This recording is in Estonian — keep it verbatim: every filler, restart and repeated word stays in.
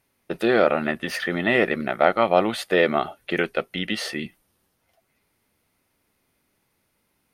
Ja tööalane diskrimineerimine väga valus teema, kirjutab B B C.